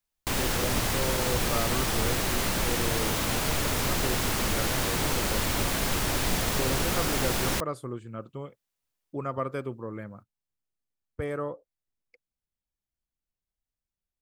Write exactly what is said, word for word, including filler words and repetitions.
Una aplicación para solucionar tu, una parte de tu problema, pero